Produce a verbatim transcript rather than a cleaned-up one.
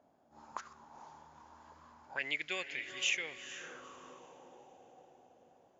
Анекдоты еще.